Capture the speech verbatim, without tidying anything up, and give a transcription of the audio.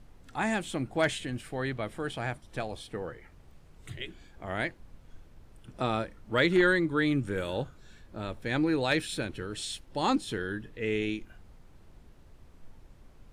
I have some questions for you, but first I have to tell a story. Okay. All right. Uh, right here in Greenville, uh, Family Life Center sponsored a